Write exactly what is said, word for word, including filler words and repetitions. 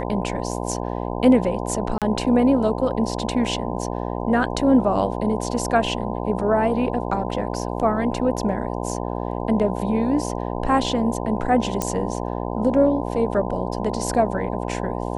interests, innovates upon too many local institutions, not to involve in its discussion a variety of objects foreign to its merits, and of views, passions, and prejudices little favorable to the discovery of truth.